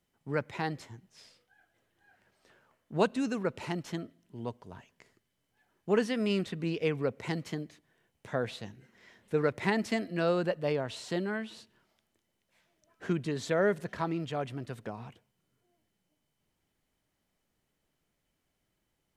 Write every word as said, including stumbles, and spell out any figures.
repentance. What do the repentant look like? What does it mean to be a repentant person? The repentant know that they are sinners who deserve the coming judgment of God.